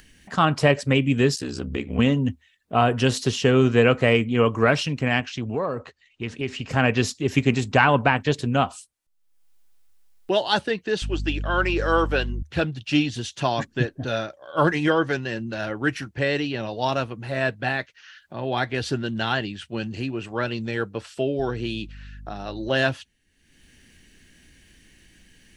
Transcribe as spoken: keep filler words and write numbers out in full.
context, maybe this is a big win, uh, just to show that, okay, you know, aggression can actually work if if you kind of just, if you could just dial it back just enough. Well, I think this was the Ernie Irvan come to Jesus talk that uh, Ernie Irvan and uh, Richard Petty and a lot of them had back, oh, I guess in the nineties when he was running there before he uh, left